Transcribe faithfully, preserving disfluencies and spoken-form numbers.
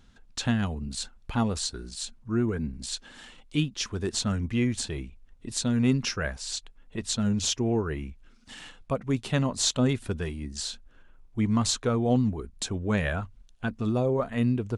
towns, palaces, ruins, each with its own beauty, its own interest, its own story. But we cannot stay for these. We must go onward to where, at the lower end of the